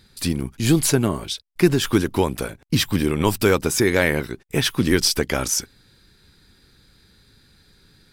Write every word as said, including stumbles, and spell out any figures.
Destino, junte-se a nós. Cada escolha conta. E escolher o novo Toyota C H R é escolher destacar-se.